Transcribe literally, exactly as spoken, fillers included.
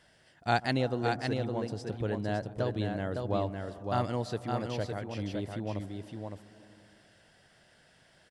Uh, any other links uh, any that other you want us to put in there, they'll be in there as well. Um, and also, if you want to check out Juvie, if you want to